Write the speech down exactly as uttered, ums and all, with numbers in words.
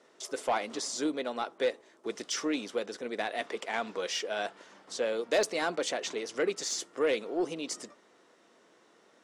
the fight and just zoom in on that bit with the trees where there's going to be that epic ambush. Uh, so there's the ambush actually. It's ready to spring. All he needs to